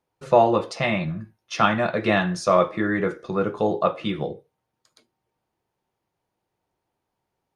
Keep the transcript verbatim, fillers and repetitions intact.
After the fall of Tang, China again saw a period of political upheaval.